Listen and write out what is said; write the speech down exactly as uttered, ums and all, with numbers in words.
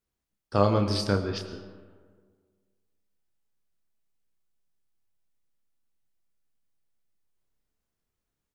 Tamamen dijitalleşti.